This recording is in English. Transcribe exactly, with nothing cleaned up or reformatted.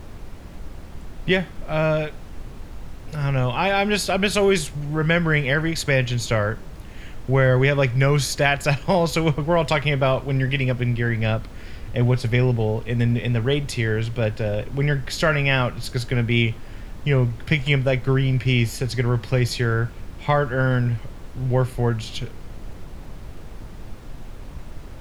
Yeah, uh, I don't know. I, I'm just I'm just always remembering every expansion start where we have like no stats at all. So we're all talking about when you're getting up and gearing up and what's available in the in the raid tiers. But uh, when you're starting out, it's just going to be, you know, picking up that green piece that's going to replace your hard-earned Warforged